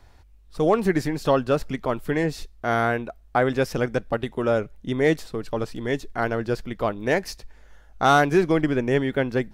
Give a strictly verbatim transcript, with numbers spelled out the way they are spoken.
So once it is installed, just click on finish, and I will just select that particular image. So it's called as image, and I will just click on next, and this is going to be the name. You can